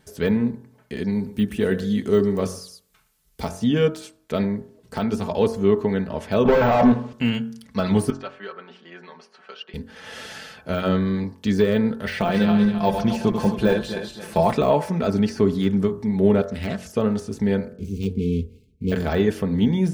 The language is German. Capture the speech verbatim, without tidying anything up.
Wenn in B P R D irgendwas passiert, dann kann das auch Auswirkungen auf Hellboy haben. Mhm. Man muss es dafür aber nicht lesen, um es zu verstehen. Ähm, die Serien erscheinen auch nicht so komplett fortlaufend, also nicht so jeden Monat ein Heft, sondern es ist mehr eine, eine Reihe von Minis.